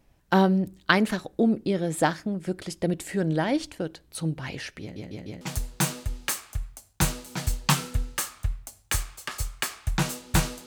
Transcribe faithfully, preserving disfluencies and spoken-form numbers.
Ähm, einfach um ihre Sachen wirklich, damit Führen leicht wird, zum Beispiel.